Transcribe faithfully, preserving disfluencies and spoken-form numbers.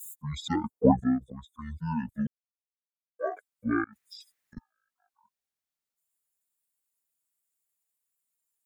set for the voice changer. It's